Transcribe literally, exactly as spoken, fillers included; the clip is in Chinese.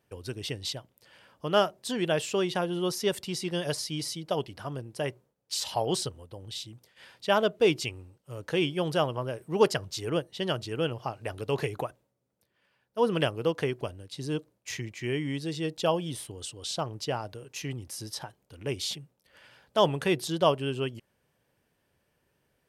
有这个现象。哦，那至于来说一下，就是说 C F T C 跟 S E C 到底他们在吵什么东西？其实它的背景，呃，可以用这样的方式。如果讲结论，先讲结论的话，两个都可以管。那为什么两个都可以管呢？其实取决于这些交易所所上架的虚拟资产的类型。那我们可以知道，就是说